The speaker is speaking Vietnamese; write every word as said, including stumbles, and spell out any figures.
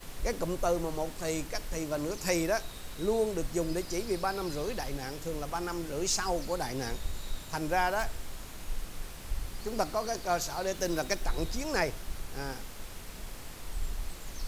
Cái cụm từ mà một thì, cách thì và nửa thì đó luôn được dùng để chỉ vì ba năm rưỡi đại nạn, thường là ba năm rưỡi sau của đại nạn. Thành ra đó chúng ta có cái cơ sở để tin là cái trận chiến này à,